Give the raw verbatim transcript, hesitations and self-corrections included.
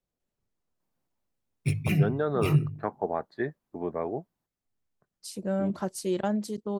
몇 년을 겪어봤지? 그분하고? 지금 이, 같이 일한 지도